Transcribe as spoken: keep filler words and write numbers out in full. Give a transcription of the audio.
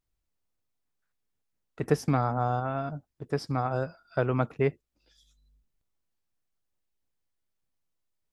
بتسمع بتسمع ألومك ليه؟